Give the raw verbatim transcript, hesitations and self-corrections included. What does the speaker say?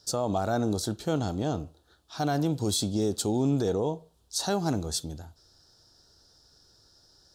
그래서 말하는 것을 표현하면 하나님 보시기에 좋은 대로 사용하는 것입니다.